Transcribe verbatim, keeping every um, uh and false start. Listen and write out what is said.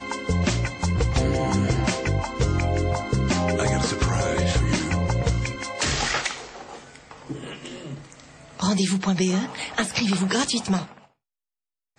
I got a surprise for you. Rendez-vous point B E, inscrivez-vous gratuitement.